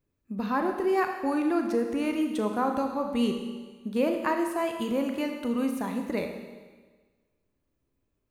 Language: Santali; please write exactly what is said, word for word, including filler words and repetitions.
ᱵᱷᱟᱨᱚᱛ ᱨᱮᱭᱟᱜ ᱯᱩᱭᱞᱩ ᱡᱟᱹᱛᱤᱭᱟᱹᱨᱤ ᱡᱚᱜᱟᱣ ᱫᱚᱦᱚ ᱵᱤᱨ ᱜᱮᱞ ᱟᱨᱮ ᱥᱟᱭ ᱤᱨᱟᱹᱞ ᱜᱮᱞ ᱛᱩᱨᱩᱭ ᱥᱟᱹᱦᱤᱛ ᱨᱮ